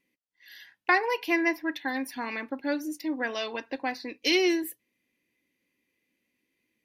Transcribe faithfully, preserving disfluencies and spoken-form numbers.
Finally, Kenneth returns home and proposes to Willow with the question, Is